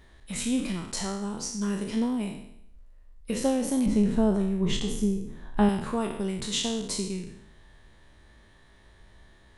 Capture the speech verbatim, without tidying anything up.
If you cannot tell that, neither can I. If there is anything further you wish to see, I am quite willing to show it to you.